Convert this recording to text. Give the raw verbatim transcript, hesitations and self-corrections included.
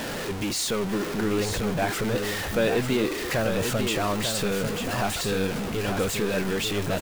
it'd be so grueling coming back from it, but it'd be kind of a fun challenge to have to, you know, go through that adversity of that